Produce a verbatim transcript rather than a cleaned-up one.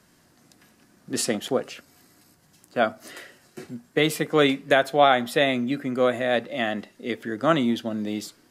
the same switch. So basically that's why I'm saying you can go ahead and, if you're going to use one of these,